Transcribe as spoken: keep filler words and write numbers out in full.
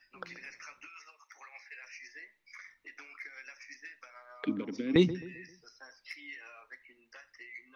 Donc il restera deux heures pour lancer la fusée. Et donc euh, la fusée, ben, ça s'inscrit avec une date et une